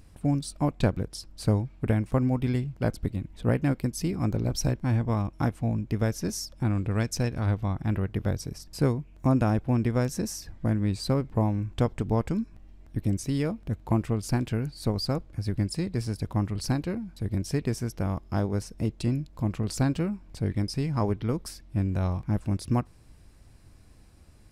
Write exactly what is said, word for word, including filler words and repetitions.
phones or tablets. So without further more delay, let's begin. So right now you can see on the left side I have our iPhone devices, and on the right side I have our Android devices. So on the iPhone devices, when we saw it from top to bottom, you can see here the control center shows up. As you can see, this is the control center. So you can see this is the i O S eighteen control center. So you can see how it looks in the iPhone smart.